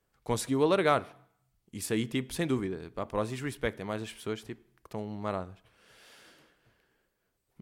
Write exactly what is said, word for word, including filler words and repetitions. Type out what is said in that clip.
conseguiu alargar. Isso aí, tipo, sem dúvida. A Prozis respect, é mais as pessoas tipo, que estão maradas.